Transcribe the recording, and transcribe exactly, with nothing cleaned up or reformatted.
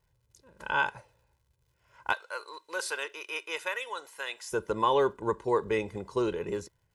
I, I, listen, if anyone thinks that the Mueller report being concluded is